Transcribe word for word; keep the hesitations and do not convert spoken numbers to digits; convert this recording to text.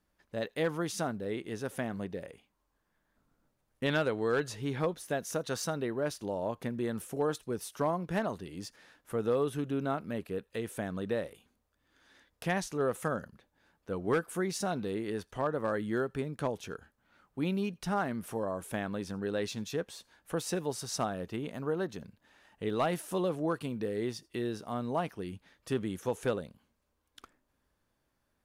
that every Sunday is a family day. In other words, he hopes that such a Sunday rest law can be enforced with strong penalties for those who do not make it a family day. Castler affirmed, "The work-free Sunday is part of our European culture. We need time for our families and relationships, for civil society and religion. A life full of working days is unlikely to be fulfilling."